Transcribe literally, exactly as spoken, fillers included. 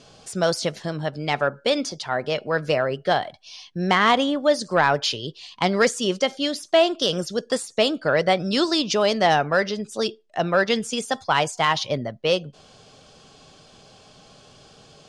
most of whom have never been to Target, were very good. Maddie was grouchy and received a few spankings with the spanker that newly joined the emergency emergency supply stash in the big